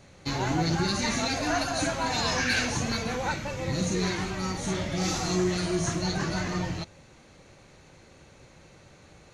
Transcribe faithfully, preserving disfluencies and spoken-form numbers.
Luar biasa, silakan langsung ke aula silakan. Ya, silakan langsung ke aula silakan.